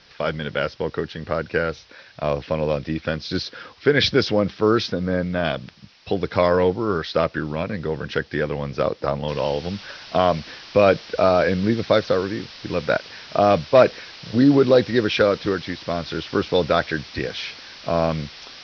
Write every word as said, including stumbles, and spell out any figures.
five-minute basketball coaching podcast, uh, Funneled on Defense. Just finish this one first, and then uh, pull the car over or stop your run and go over and check the other ones out. Download all of them, um, but uh, and leave a five-star review. We love that. Uh, but we would like to give a shout out to our two sponsors. First of all, Doctor Dish. Um,